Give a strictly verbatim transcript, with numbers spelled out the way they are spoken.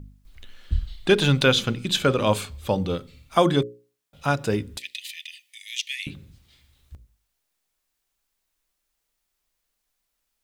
Dit is een test van iets verderaf van de audio A T twintig veertig U S B.